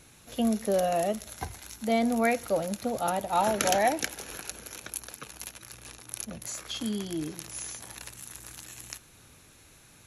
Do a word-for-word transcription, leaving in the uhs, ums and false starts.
Looking good. Then we're going to add our mixed cheese.